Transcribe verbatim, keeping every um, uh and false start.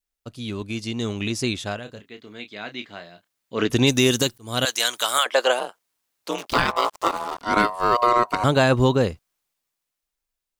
कि योगी जी ने उंगली से इशारा करके तुम्हें क्या दिखाया और इतनी देर तक तुम्हारा ध्यान कहाँ अटक रहा? तुम क्या कहाँ गायब हो गए?